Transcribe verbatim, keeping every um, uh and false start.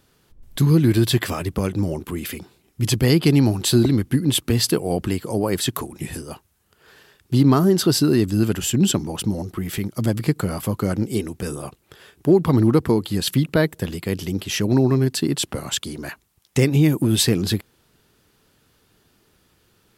Du har lyttet til Kvartibolt Morgenbriefing. Vi er tilbage igen i morgen tidlig med byens bedste overblik over F C K-nyheder. Vi er meget interesserede i at vide, hvad du synes om vores morgenbriefing, og hvad vi kan gøre for at gøre den endnu bedre. Brug et par minutter på at give os feedback. Der ligger et link i shownoterne til et spørgeskema. Den her udsendelse